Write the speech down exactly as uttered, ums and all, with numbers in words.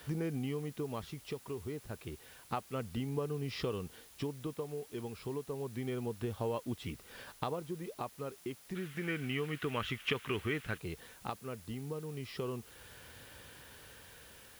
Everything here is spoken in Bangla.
দিনের নিয়মিত মাসিক চক্র হয়ে থাকে, আপনার ডিম্বাণু নিঃসরণ চোদ্দতম এবং ষোলোতম দিনের মধ্যে হওয়া উচিত। আবার যদি আপনার একত্রিশ দিনের নিয়মিত মাসিক চক্র হয়ে থাকে, আপনার ডিম্বাণু নিঃসরণ